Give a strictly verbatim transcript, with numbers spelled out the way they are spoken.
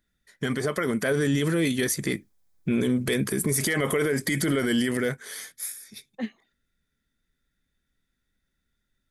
Me empezó a preguntar del libro y yo así de, no inventes, ni siquiera me acuerdo del título del libro.